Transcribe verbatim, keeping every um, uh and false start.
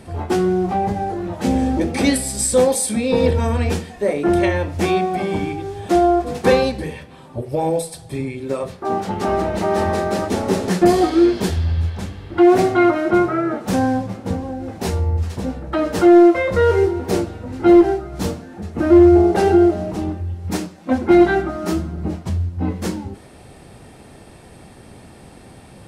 Your kisses so sweet, honey, they can't be beat. Baby, I want to be loved.